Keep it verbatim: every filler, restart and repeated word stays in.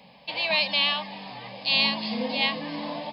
Right now, and yeah.